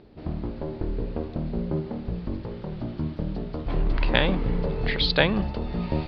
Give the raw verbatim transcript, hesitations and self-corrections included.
Okay, interesting.